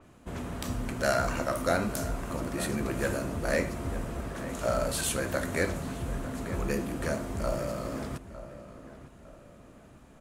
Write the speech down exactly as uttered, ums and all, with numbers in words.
Kita harapkan uh, kompetisi ini berjalan baik, uh, sesuai target, kemudian juga uh,